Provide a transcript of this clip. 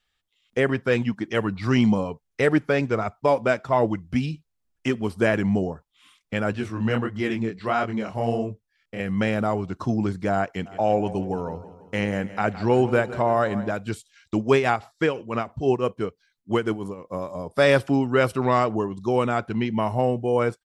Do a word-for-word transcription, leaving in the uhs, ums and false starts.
everything you could ever dream of. Everything that I thought that car would be, it was that and more. And I just remember getting it, driving it home, and man, I was the coolest guy in all of the world. And I drove that car, and I just, the way I felt when I pulled up to whether it was a, a, a fast food restaurant, where it was going out to meet my homeboys,